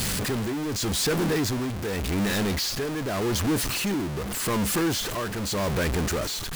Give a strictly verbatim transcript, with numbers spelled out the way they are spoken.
Convenience of seven days a week banking and extended hours with Cube from First Arkansas Bank and Trust.